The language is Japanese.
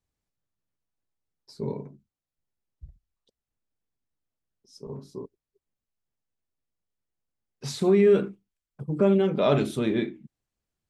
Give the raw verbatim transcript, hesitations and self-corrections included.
そう。そうそう。そういう、他になんかある、そういう